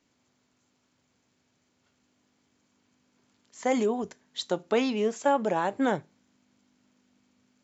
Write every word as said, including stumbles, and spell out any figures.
салют чтоб появился обратно